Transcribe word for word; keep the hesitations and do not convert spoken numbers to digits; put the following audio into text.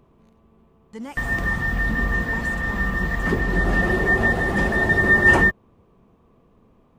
The next